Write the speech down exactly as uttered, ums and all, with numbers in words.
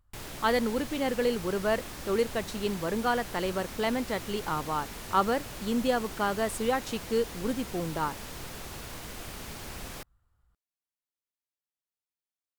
அதன் உறுப்பினர்களில் ஒருவர் தொழிற்கட்சியின் வருங்காலத் தலைவர் கிளெமெண்ட் அட்லி ஆவார், அவர் இந்தியாவுக்காக சுயாட்சிக்கு உறுதிபூண்டார்.